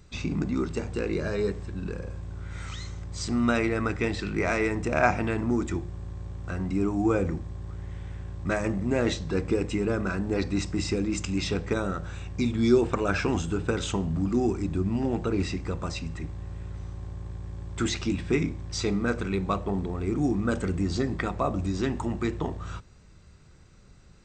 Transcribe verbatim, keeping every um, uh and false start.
شي مديور تحت رعاية سما إلا ما كانش الرعاية نتاعها حنا نموتو ما نديرو والو. ما عندناش دكاترة، ما عندناش دي سبيسياليست اللي شاكان il lui offre la chance de faire son boulot et de montrer ses capacités. Tout ce qu'il fait, c'est mettre les bâtons dans les roues, mettre des incapables, des incompétents.